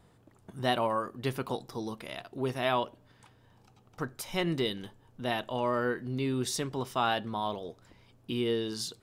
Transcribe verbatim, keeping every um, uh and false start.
that are difficult to look at without pretending that our new simplified model is